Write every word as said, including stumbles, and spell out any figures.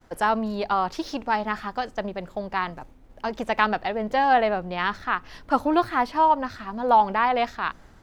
จะมีเอ่อที่คิดไว้นะคะก็จะมีเป็นโครงการแบบกิจกรรมแบบแอดเวนเจอร์อะไรแบบนี้ค่ะเผื่อคุณลูกค้าชอบนะคะมาลองได้เลยค่ะ